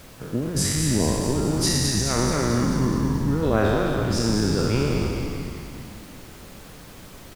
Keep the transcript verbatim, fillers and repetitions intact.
realize what represented the meaning.